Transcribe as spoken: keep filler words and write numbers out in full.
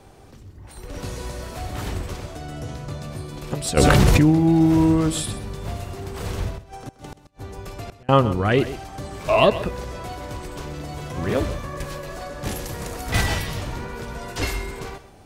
I'm so confused. Down, right, up? Real?